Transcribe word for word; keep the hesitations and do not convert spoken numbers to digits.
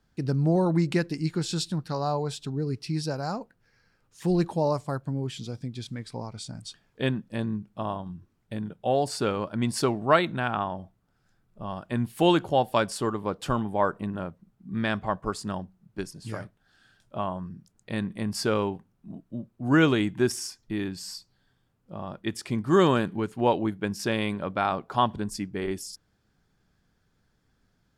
The more we get the ecosystem to allow us to really tease that out, fully qualified promotions, I think just makes a lot of sense. And, and, um, and also, I mean, so right now, uh, and fully qualified sort of a term of art in the manpower personnel business, yeah. right? Um, and, and so w- really this is, uh, it's congruent with what we've been saying about competency-based